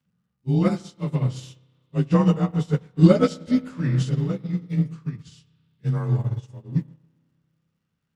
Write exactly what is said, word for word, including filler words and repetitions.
Less of us. Like John the Baptist said, let us decrease and let you increase in our lives, Father. We